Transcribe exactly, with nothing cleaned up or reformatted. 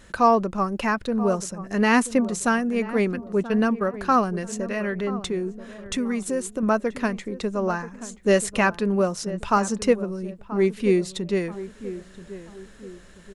called upon Captain Wilson and asked him to sign the agreement which a number of colonists had entered into to resist the mother country to the last. This Captain Wilson positively refused to do.